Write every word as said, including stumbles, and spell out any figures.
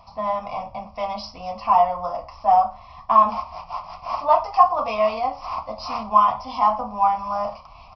them and, and finish the entire look. So um, select a couple of areas that you want to have the worn look,